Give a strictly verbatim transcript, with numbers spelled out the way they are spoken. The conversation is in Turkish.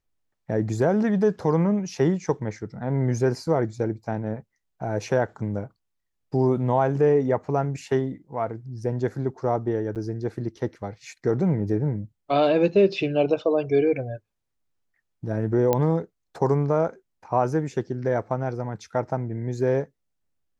Ya güzeldi, bir de Torun'un şeyi çok meşhur. Hem müzesi var güzel bir tane e, şey hakkında. Bu Noel'de yapılan bir şey var. Zencefilli kurabiye ya da zencefilli kek var. Hiç gördün mü, dedin mi? Aa, evet evet, filmlerde falan görüyorum hep. Yani böyle onu Torun'da taze bir şekilde yapan, her zaman çıkartan bir müze.